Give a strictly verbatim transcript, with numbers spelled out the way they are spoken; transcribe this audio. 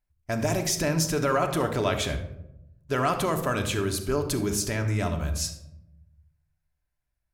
And that extends to their outdoor collection. Their outdoor furniture is built to withstand the elements.